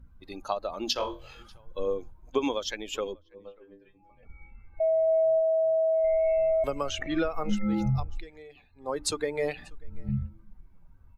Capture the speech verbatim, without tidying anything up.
den Kader anschaue, äh, würden wir wahrscheinlich schon. Wenn man Spieler anspricht, Abgänge, Neuzugänge,